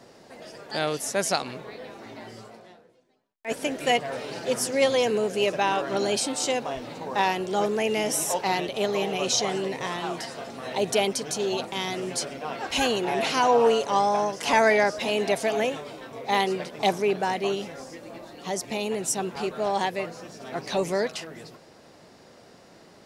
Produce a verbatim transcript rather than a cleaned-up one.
Oh, it says something. I think that it's really a movie about relationship and loneliness and alienation and identity and pain, and how we all carry our pain differently, and everybody has pain, and some people have it are covert.